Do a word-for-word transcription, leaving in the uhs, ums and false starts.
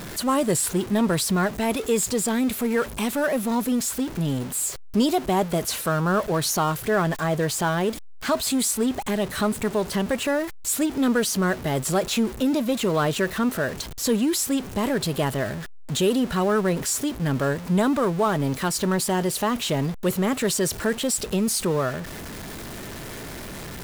That's why the Sleep Number Smart Bed is designed for your ever-evolving sleep needs. Need a bed that's firmer or softer on either side? Helps you sleep at a comfortable temperature? Sleep Number Smart Beds let you individualize your comfort, so you sleep better together. J D Power ranks Sleep Number number one in customer satisfaction with mattresses purchased in-store.